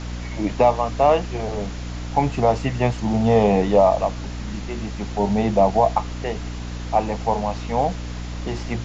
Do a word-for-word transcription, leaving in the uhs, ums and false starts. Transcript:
Oui, davantage, euh, comme tu l'as si bien souligné, il y a la possibilité de se former, d'avoir accès à l'information et c'est